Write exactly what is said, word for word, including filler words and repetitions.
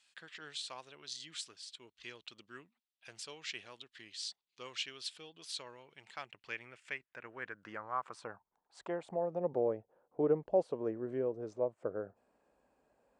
Kircher saw that it was useless to appeal to the brute, and so she held her peace, though she was filled with sorrow in contemplating the fate that awaited the young officer, scarce more than a boy, who had impulsively revealed his love for her.